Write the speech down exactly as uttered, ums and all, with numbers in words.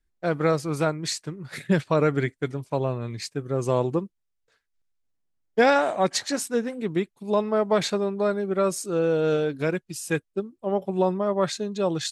Ya biraz özenmiştim. Para biriktirdim falan hani işte biraz aldım. Ya açıkçası dediğim gibi ilk kullanmaya başladığımda hani biraz e, garip hissettim ama kullanmaya başlayınca alıştım.